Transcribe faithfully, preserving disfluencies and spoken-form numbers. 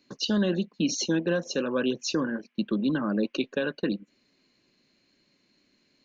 Informazioni ricchissime grazie alla variazione altitudinale che caratterizza